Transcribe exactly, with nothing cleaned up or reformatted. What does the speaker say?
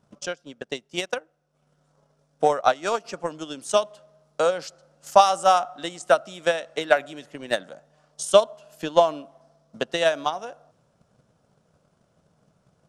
që është një betejë tjetër, por ajo që përmbyllim sot është faza legjislative e largimit kriminalëve. Sot fillon betejë e madhe